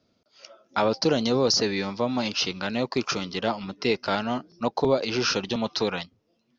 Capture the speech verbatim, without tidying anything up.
Abaturanyi bose biyumvamo inshingano yo kwicungira umutekano no kuba ijisho ry'umuturanyi